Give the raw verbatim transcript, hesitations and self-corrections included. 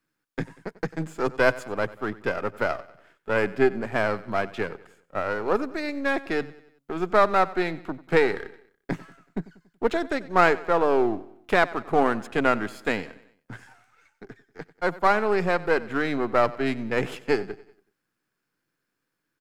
And so that's what I freaked out about, that I didn't have my jokes. Uh, it wasn't being naked. It was about not being prepared, which I think my fellow Capricorns can understand. I finally have that dream about being naked.